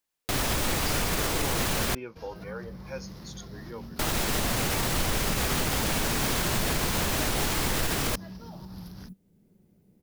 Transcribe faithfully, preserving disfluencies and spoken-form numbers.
Of Bulgarian peasants to their yogurt.